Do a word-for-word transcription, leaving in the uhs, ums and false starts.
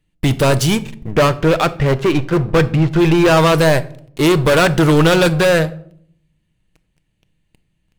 पिताजी, डॉक्टर हत्थै च इक बड्डी सूई लेई आवा दा ऐ। एह् बड़ा डरौना लगदा ऐ।